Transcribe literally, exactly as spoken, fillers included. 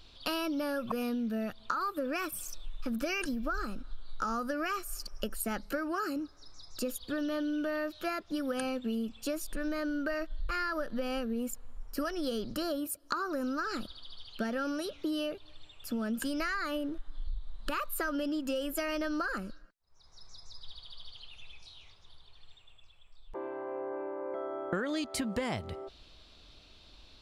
And November, all the rest have thirty-one. All the rest, except for one. Just remember February, just remember how it varies. twenty-eight days all in line, but on leap year, twenty-nine. That's how many days are in a month. Early to bed.